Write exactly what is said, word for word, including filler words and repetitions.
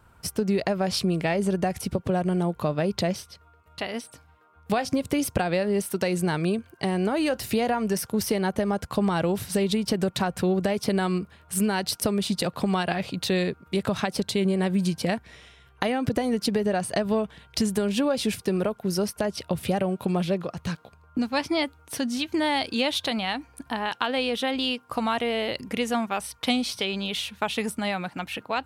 W studiu Ewa Śmigaj z redakcji popularno-naukowej. Cześć. Cześć. Właśnie w tej sprawie jest tutaj z nami. No i otwieram dyskusję na temat komarów. Zajrzyjcie do czatu, dajcie nam znać, co myślicie o komarach i czy je kochacie, czy je nienawidzicie. A ja mam pytanie do ciebie teraz, Ewo. Czy zdążyłeś już w tym roku zostać ofiarą komarzego ataku? No właśnie, co dziwne, jeszcze nie, ale jeżeli komary gryzą was częściej niż waszych znajomych na przykład,